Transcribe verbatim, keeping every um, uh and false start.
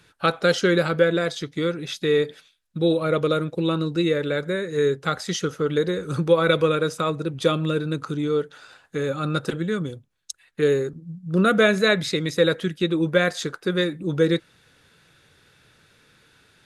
Hatta şöyle haberler çıkıyor işte bu arabaların kullanıldığı yerlerde e, taksi şoförleri bu arabalara saldırıp camlarını kırıyor. E, anlatabiliyor muyum? E, buna benzer bir şey. Mesela Türkiye'de Uber çıktı ve Uber'i